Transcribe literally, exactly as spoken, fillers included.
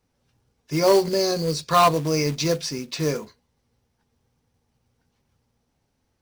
The old man was probably a gypsy, too.